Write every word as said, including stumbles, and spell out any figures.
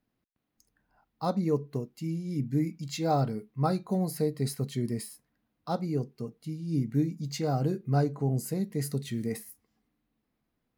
アビオット ティーイーブイワンアール マイク音声テスト中です。アビオット ティーイーブイワンアール マイク音声テスト中です。